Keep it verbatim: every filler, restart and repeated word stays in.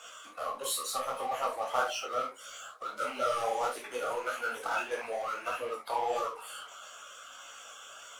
بص صراحة احنا في مرحلة الشباب قدامنا وقت كبير أوي إن احنا نتعلم وإن احنا نتطور.